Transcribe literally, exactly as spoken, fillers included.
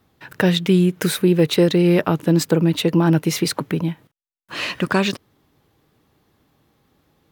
Každý tu svoji večeři a ten stromeček má na té své skupině. Dokáže